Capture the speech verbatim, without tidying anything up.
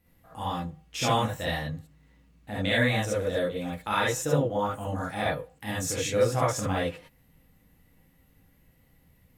on Jonathan, and Marianne's over there being like, I still want Omar out. And so she goes and talks to Mike.